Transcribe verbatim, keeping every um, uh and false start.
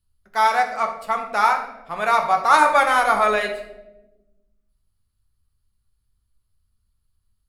कारक अक्षमता हमरा बताह बना रहल अछि।